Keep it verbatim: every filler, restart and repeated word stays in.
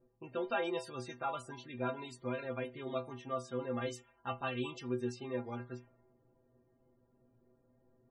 Então tá aí, né, se você tá bastante ligado na história, né, vai ter uma continuação, né, mais aparente, eu vou dizer assim, né, agora